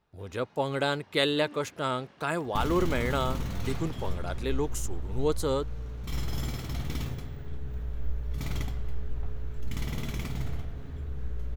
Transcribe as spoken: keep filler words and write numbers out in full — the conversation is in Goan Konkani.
म्हज्या पंगडान केल्ल्या कश्टांक कांय वालोर मेळना देखून पंगडांतले लोक सोडून वचत?